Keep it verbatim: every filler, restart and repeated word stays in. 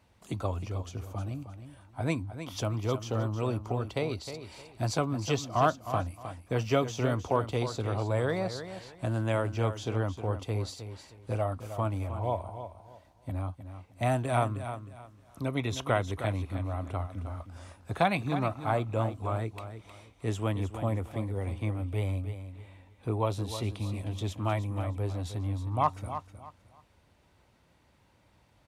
I think all the jokes are funny. I think, I think some jokes are in really poor taste, and some of them just aren't funny. There's jokes that are in poor taste that are hilarious, and then there are jokes that are in poor taste that aren't funny at all. You know, and um, let me describe the kind of humor I'm talking about. The kind of humor I don't like is when you point a finger at a human being who wasn't seeking, it was just minding my business, and you mock them.